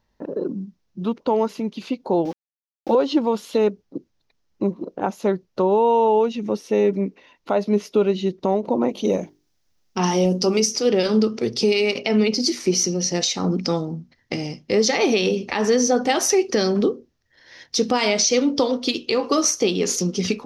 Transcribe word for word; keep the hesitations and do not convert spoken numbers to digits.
do tom assim que ficou. Hoje você acertou, hoje você faz mistura de tom, como é que é? Ah, eu tô misturando porque é muito difícil você achar um tom. É, eu já errei, às vezes até acertando. Tipo, ai, achei um tom que eu gostei, assim, que ficou